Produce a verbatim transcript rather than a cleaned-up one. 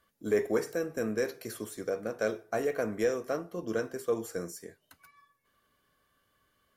Le cuesta entender que su ciudad natal haya cambiado tanto durante su ausencia.